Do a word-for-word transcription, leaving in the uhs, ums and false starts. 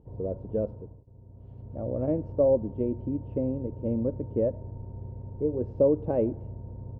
So that's adjusted. Now when I installed the J T chain that came with the kit, it was so tight